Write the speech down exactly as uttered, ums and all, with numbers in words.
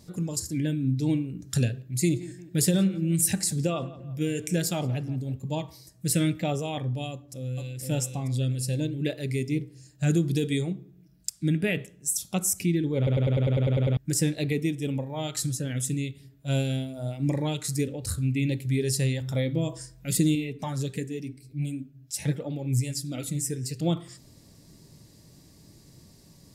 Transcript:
كل ما غتخدم على مدن قلال فهمتيني. مثلا ننصحك تبدا بثلاثه اربعه المدن الكبار، مثلا كازا، الرباط، فاس، طنجه مثلا، ولا اكادير. هادو بدا بهم، من بعد تبقى تسكيلي الوراق. مثلا اكادير ديال مراكش، مثلا عاوتاني مراكش ديال اوتخ مدينه كبيره حتى هي قريبه، عاوتاني طنجه كذلك. منين تحرك الامور مزيان تما عاوتاني سير لتطوان.